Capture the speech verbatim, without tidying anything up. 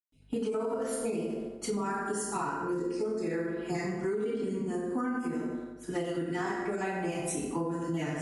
He drove a stake to mark the spot where the killdeer had rooted in the cornfield so that it would not drive Nancy over the nest.